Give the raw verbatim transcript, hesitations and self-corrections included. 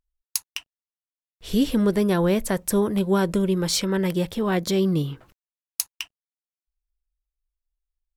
Hihi mũthenya wa ĩtatũ nĩguo athuri macemanagia kĩwanja-inĩ?